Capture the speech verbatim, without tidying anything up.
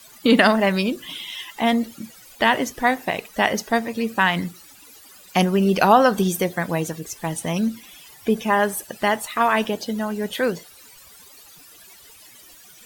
You know what I mean? And that is perfect. That is perfectly fine. And we need all of these different ways of expressing, because that's how I get to know your truth.